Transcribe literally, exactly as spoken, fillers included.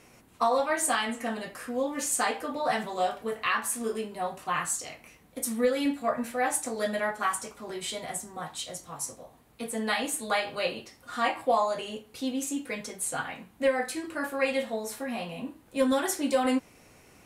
All of our signs come in a cool recyclable envelope with absolutely no plastic. It's really important for us to limit our plastic pollution as much as possible. It's a nice, lightweight, high-quality P V C printed sign. There are two perforated holes for hanging. You'll notice we don't